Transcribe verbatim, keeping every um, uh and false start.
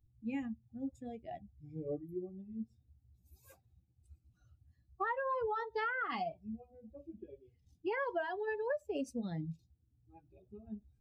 Yeah, it looks really good. Can I order you one of these? Why do I want that? You want a double jacket. Yeah, but I want a North Face one. Not that one.